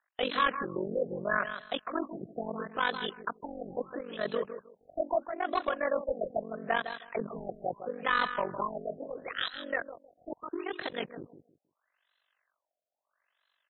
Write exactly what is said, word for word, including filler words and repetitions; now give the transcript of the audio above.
ꯑꯩ ꯍꯥꯠꯈꯤꯕꯅꯤꯅ ꯑꯩꯈꯣꯏꯒꯤ ꯏꯆꯥꯅꯨꯄꯥꯒꯤ ꯑꯄꯥꯝꯕꯁꯤꯡ ꯑꯗꯨ ꯍꯧꯒꯠꯅꯕ ꯍꯣꯠꯅꯔꯛꯄ ꯃꯇꯝꯗ ꯑꯩꯍꯥꯛꯀ ꯆꯤꯟꯗꯥ ꯄꯥꯎꯗꯥ ꯑꯗꯨ ꯌꯥꯝꯅ ꯀꯨꯏꯅ ꯈꯠꯅꯈꯤ꯫